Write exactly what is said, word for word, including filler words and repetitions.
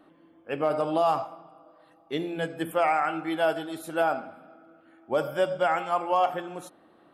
عباد الله، إن الدفاع عن بلاد الإسلام والذب عن أرواح المسلمين